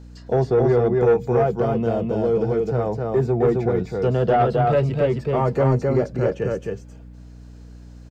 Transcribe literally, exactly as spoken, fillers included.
Also, we are above, right down there below the hotel is a Waitrose. So no doubt some Percy pigs are going to get purchased.